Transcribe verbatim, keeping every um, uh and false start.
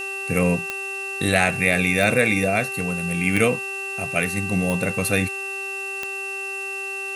Pero la realidad, realidad es que, bueno, en el libro aparecen como otra cosa diferente.